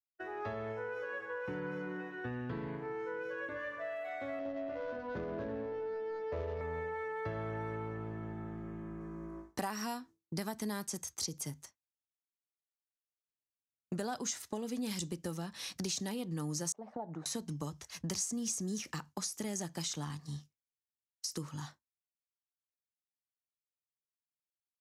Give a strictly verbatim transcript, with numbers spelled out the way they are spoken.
Praha, devatenáct třicet. Byla už v polovině hřbitova, když najednou zaslechla dusot bot, drsný smích a ostré zakašlání. Stuhla.